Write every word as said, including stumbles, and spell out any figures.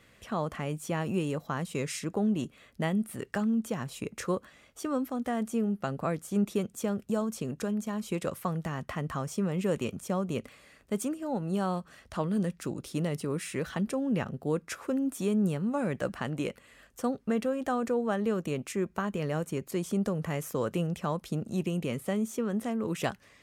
跳台加越野滑雪十公里男子钢架雪车。新闻放大镜板块今天将邀请专家学者放大探讨新闻热点焦点。那今天我们要讨论的主题呢，就是韩中两国春节年味儿的盘点。从每周一到周晚六点至八点了解最新动态，锁定调频一零点三新闻在路上。